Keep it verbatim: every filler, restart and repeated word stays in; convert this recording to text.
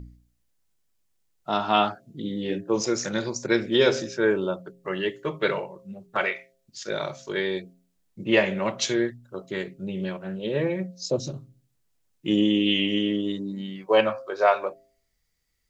Ajá, y entonces en esos tres días hice el anteproyecto, pero no paré. O sea, fue día y noche, creo que ni me bañé. Y bueno, pues ya lo